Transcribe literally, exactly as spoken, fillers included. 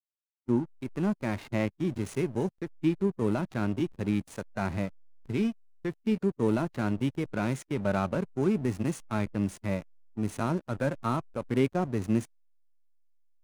To इतना cash है कि जिसे वो बावन तोला चांदी खरीद सकता है। थ्री बावन तोला चांदी के प्राइस के बराबर कोई बिजनेस आइटम्स है। मिसाल, अगर आप कपड़े का बिजनेस